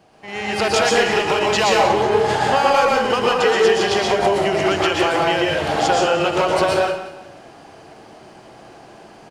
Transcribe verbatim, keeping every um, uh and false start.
I zaczekać do poniedziałku, no ale mam nadzieję, że dzisiaj po południu już będzie fajnie, że na koncert.